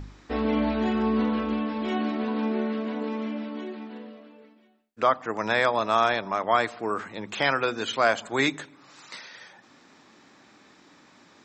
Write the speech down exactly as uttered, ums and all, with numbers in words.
Doctor Winnail and I and my wife were in Canada this last week.